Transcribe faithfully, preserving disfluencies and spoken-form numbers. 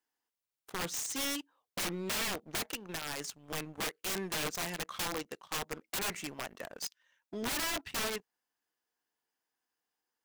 foresee or know, recognize when we're in those, I had a colleague that called them energy windows. Little periods